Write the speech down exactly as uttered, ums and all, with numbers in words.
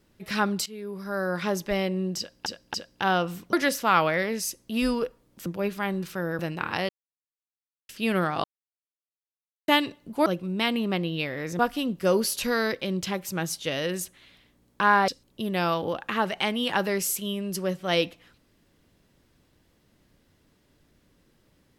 come to her husband of gorgeous flowers, you, boyfriend for than that, funeral, spent like many, many years, fucking ghost her in text messages, uh, you know, have any other scenes with like